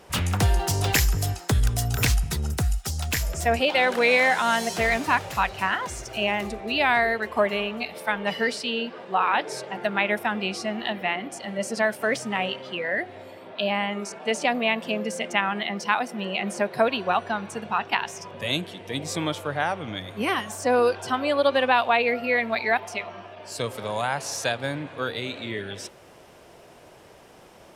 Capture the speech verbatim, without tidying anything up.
So hey there, we're on the Clear Impact podcast, and we are recording from the Hershey Lodge at the MITRE Foundation event, and this is our first night here. And this young man came to sit down and chat with me, and so Cody, welcome to the podcast. Thank you. Thank you so much for having me. Yeah, so tell me a little bit about why you're here and what you're up to. So for the last seven or eight years,